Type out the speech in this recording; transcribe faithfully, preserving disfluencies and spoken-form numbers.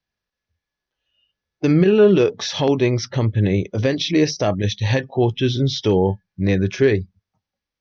The Miller-Lux Holdings Company eventually established a headquarters and store near the tree.